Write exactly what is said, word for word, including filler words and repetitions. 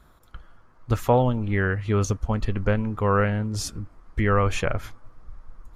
The following year he was appointed Ben-Gurion's bureau chief.